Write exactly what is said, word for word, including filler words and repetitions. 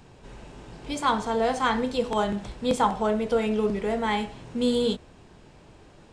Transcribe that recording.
พี่สาวฉันแล้วฉันมีกี่คนมีสองคนมีตัวเองรวมอยู่ด้วยไหมมี